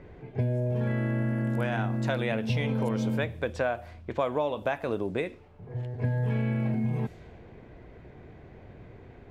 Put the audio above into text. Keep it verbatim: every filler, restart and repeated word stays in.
Wow, totally out of tune chorus effect, but uh, if I roll it back a little bit,